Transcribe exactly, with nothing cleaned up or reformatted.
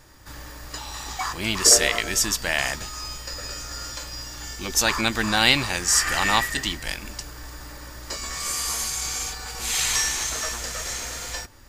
We need to say, this is bad. Looks like number nine has gone off the deep end.